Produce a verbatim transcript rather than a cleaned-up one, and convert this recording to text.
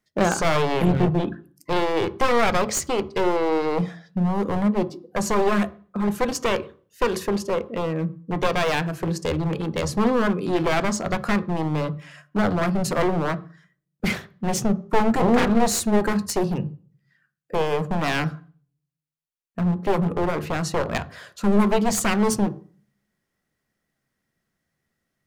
Ja. Så øh, øh, derudover er der ikke sket øh, noget underligt. Altså jeg holdt fødselsdag, fælles fødselsdag, øh, min datter og jeg har fødselsdag lige med en dags mellemrum i lørdags, og der kom min øh, mormor og hendes oldemor med sådan en bunke gamle smykker til hende. Øh, hun er, ja, hun bliver hun otteoghalvfjerds år, ja. Så hun har virkelig samlet sådan